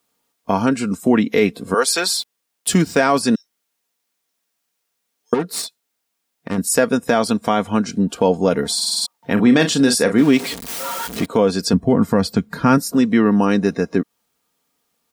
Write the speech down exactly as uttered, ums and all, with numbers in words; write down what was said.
one hundred forty-eight verses, two thousand words, and seven thousand five hundred twelve letters. And we mention this every week because it's important for us to constantly be reminded that there